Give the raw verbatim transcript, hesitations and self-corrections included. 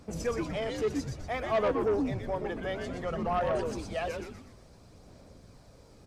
silly antics, and other cool informative things, you can go to Mario and C E S.